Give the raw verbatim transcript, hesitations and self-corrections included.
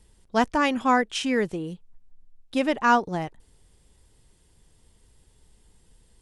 Let thine heart cheer thee. Give it outlet.